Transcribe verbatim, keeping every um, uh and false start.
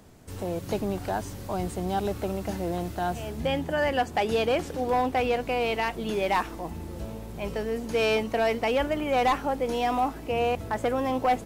eh, técnicas o enseñarle técnicas de ventas? Eh, dentro de los talleres hubo un taller que era liderazgo. Entonces, dentro del taller de liderazgo teníamos que hacer una encuesta